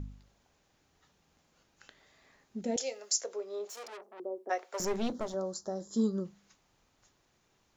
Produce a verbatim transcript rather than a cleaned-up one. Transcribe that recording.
далее нам с тобой не интересно болтать, позови пожалуйста Афину.